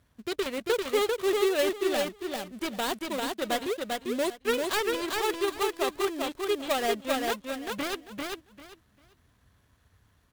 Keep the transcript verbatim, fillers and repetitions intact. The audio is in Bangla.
পেরে তো খুব খুশি হয়েছিলাম যে বাদ বাদ বাদ মসৃণ আর নির্ভরযোগ্য সকল নিশ্চিত করার জন্য